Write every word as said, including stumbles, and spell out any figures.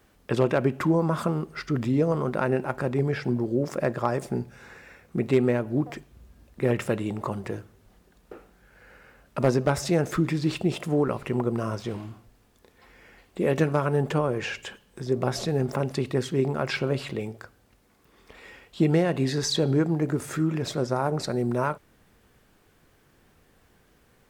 Er sollte Abitur machen, studieren und einen akademischen Beruf ergreifen, mit dem er gut Geld verdienen konnte. Aber Sebastian fühlte sich nicht wohl auf dem Gymnasium. Die Eltern waren enttäuscht. Sebastian empfand sich deswegen als Schwächling. Je mehr dieses zermürbende Gefühl des Versagens an ihm nagt,